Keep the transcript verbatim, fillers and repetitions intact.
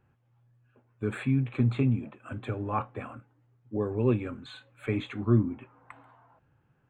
The feud continued until Lockdown, where Williams faced Roode.